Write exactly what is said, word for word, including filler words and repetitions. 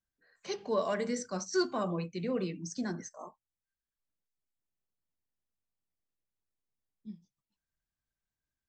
結構あれですか、スーパーも行って料理も好きなんですか？うん。